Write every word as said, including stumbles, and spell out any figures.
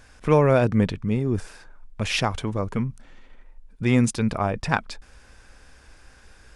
Flora admitted me with a shout of welcome the instant I tapped.